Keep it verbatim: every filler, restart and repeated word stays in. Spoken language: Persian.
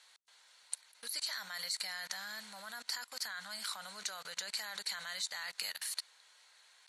روزی که عملش کردن مامانم تک و تنها این خانم رو جابجا کرد و کمرش درد گرفت.